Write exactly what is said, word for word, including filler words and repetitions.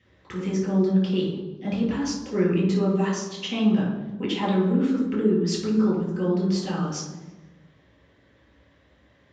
with his golden key, and he passed through into a vast chamber, which had a roof of blue sprinkled with golden stars.